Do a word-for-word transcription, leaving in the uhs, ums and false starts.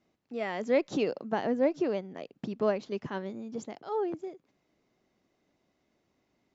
Yeah, it's very cute, but it was very cute when like people actually come in and just like, oh, is it?